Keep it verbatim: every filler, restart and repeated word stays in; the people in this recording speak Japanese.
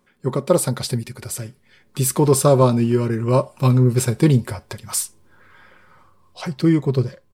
よかったら参加してみてください。Discord サーバーの ユーアールエル は番組ウェブサイトにリンク貼ってあります。はい、ということで、